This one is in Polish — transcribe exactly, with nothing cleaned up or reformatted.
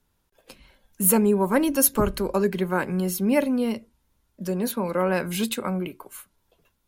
Zamiłowanie do sportu odgrywa niezmiernie doniosłą rolę w życiu Anglików